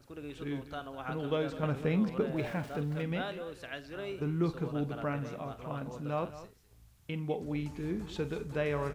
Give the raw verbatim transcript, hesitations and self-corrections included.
and all those kind of things, but we have to mimic the look of all the brands that our clients love in what we do so that they are